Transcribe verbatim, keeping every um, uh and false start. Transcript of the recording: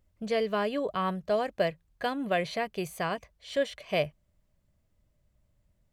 जलवायु आमतौर पर कम वर्षा के साथ शुष्क है।